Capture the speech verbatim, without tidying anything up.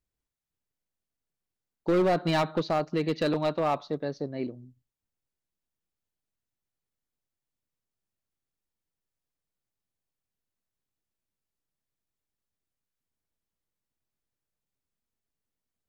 कोई बात नहीं, आपको साथ लेके चलूंगा तो आपसे पैसे नहीं लूंगा।